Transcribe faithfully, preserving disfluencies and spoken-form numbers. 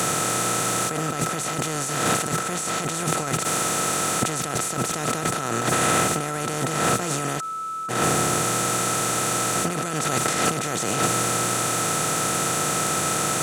Written by Chris Hedges for the Chris Hedges Report, hedges dot substack dot com. Narrated by Eunice. New Brunswick, New Jersey.